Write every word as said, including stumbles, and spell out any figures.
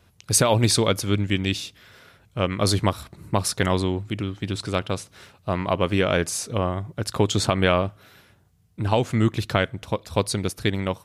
Ist ja auch nicht so, als würden wir nicht, ähm, also ich mach mach's genauso, wie du wie du es gesagt hast, ähm, aber wir als äh, als Coaches haben ja einen Haufen Möglichkeiten, tr- trotzdem das Training noch